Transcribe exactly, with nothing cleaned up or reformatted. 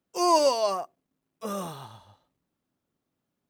Ugh. Ugh.